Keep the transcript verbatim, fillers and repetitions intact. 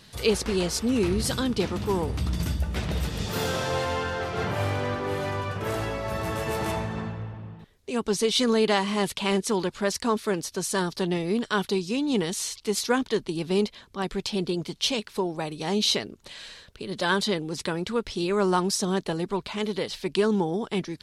S B S News, I'm Deborah Grohl. The opposition leader has cancelled a press conference this afternoon after unionists disrupted the event by pretending to check for radiation. Peter Dutton was going to appear alongside the Liberal candidate for Gilmore, Andrew